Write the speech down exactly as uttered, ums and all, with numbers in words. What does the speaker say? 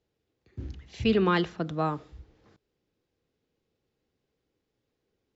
фильм альфа два